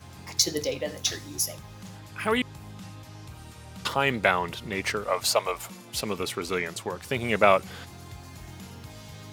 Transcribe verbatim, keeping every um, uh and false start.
to the data that you're using. How are you time-bound nature of some of some of this resilience work? Thinking about